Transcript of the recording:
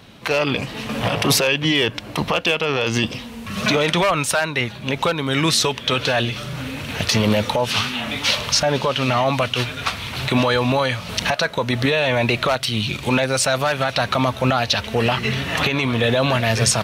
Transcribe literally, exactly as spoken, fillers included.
Kale, atusaidie tupate hata kazi. Ilikuwa on Sunday, nilikuwa nimelose soap totally. Ati nimekofa. Sasa nilikuwa tunaomba tu kimoyo moyo. Hata kwa Biblia imeandikwa ati unaweza survive hata kama kuna chakula. Lakini binadamu anaweza